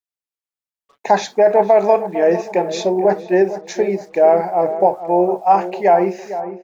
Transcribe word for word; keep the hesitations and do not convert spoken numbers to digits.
Casgliad o farddoniaeth gan sylwedydd, treiddgar ar bobl ac iaith.